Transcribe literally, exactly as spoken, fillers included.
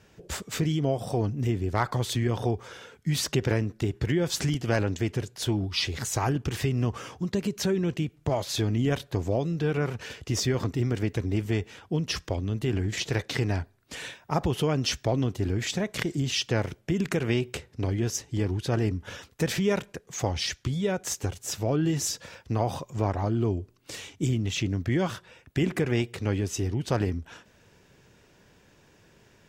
freimachen und nicht wie wegsuchen. Ausgebrannte Berufsleute wollen wieder zu sich selber finden. Und dann gibt's auch noch die passionierten Wanderer, die suchen immer wieder neue und spannende Laufstrecken. Aber so eine spannende Laufstrecke ist der Pilgerweg Neues Jerusalem. Der führt von Spiez, der Zwallis, nach Varallo. In seinem Buch Pilgerweg Neues Jerusalem